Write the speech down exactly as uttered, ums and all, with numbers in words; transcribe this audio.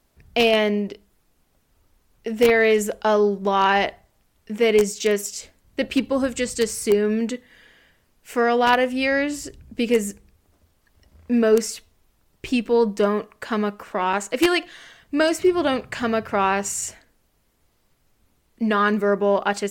And there is a lot that is just, that people have just assumed for a lot of years, because most people don't come across, I feel like most people don't come across nonverbal autistic